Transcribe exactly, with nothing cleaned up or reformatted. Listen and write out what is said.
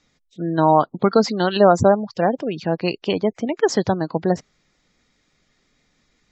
No, porque si no le vas a demostrar a tu hija que, que ella tiene que ser también complaciente.